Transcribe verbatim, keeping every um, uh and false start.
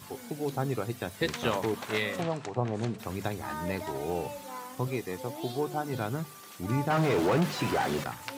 뭐 후보 단일화 했지 않습니까? 했죠. 또 예. 총선 고성에는 정의당이 안 내고 거기에 대해서 후보 단일화는 우리 당의 원칙이 아니다.